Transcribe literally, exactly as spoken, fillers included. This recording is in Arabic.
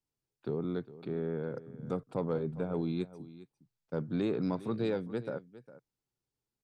تقول لك آه، ده الطبع، ده هويتي. طب ليه المفروض هي في بيتها؟